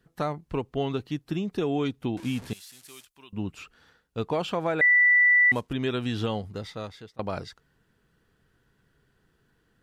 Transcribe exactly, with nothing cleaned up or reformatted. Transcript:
está propondo aqui trinta e oito itens, trinta e oito produtos. Qual a sua avaliação, uma primeira visão dessa cesta básica?